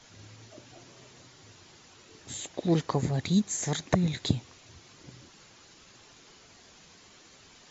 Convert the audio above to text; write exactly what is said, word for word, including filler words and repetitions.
сколько варить сардельки